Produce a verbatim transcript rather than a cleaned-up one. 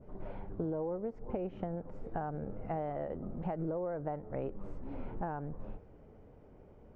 Lower risk patients um, uh, had lower event rates. Um,